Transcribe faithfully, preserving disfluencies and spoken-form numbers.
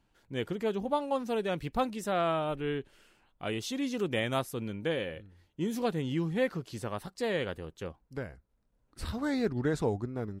네, 그렇게 해가지고 호방건설에 대한 비판 기사를 아예 시리즈로 내놨었는데 음. 인수가 된 이후에 그 기사가 삭제가 되었죠. 네. 사회의 룰에서 어긋나는